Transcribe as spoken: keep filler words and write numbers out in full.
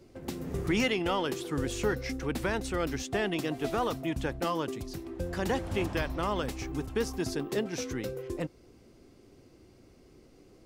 Creating knowledge through research to advance our understanding and develop new technologies. Connecting that knowledge with business and industry and